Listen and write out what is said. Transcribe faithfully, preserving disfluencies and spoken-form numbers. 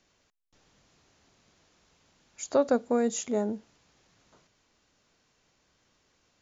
что такое член